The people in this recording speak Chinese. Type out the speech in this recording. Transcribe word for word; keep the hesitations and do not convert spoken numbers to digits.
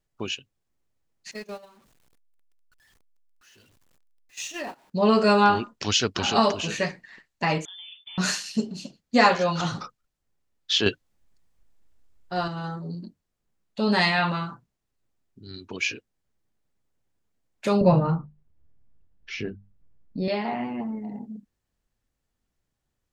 不是。谁说的？是摩洛哥吗？不不是不是、啊、哦不是，白亚洲吗？是。嗯，东南亚吗？嗯，不是。中国吗？是。耶、yeah